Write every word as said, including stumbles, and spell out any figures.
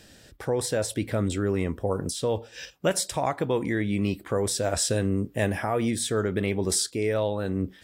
process becomes really important. So let's talk about your unique process and, and how you've sort of been able to scale and